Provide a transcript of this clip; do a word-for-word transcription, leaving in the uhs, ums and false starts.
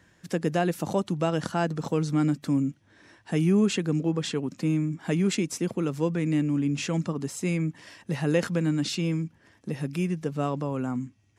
גדל לפחות עובר אחד בכל זמן נתון. היו שגמרו בשירותים, היו שהצליחו לבוא בינינו, לנשום פרדסים, להלך בין אנשים, להגיד דבר בעולם.